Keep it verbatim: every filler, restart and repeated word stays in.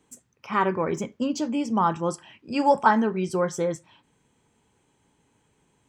categories. In each of these modules, you will find the resources